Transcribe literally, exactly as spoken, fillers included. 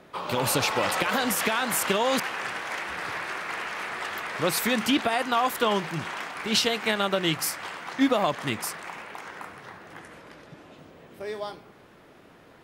Großer Sport, ganz, ganz groß. Was führen die beiden auf da unten? Die schenken einander nichts. Überhaupt nichts.